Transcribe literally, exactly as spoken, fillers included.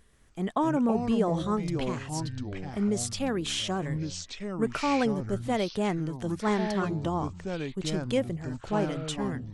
An automobile, An automobile honked past, honked and Miss Terry shuddered, Miss Terry recalling shudders, the pathetic end of the Flanton dog, which had given her quite a turn.